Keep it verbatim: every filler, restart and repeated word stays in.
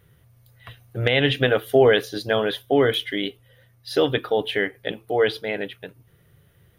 The management of forests is known as forestry, silviculture, and forest management.